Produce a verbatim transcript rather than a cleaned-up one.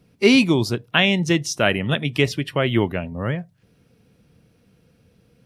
Eagles at A N Z Stadium. Let me guess which way you're going, Maria.